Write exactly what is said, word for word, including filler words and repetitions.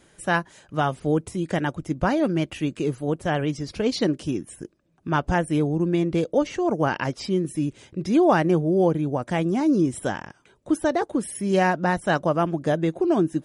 vavhoti kana kuti biometric voter registration kits. Mapazi ehurumende oshorwa achinzi ndiwo ane huori hwakanyanyisa. Kusada kusiya basa kwavaMugabe kunonzi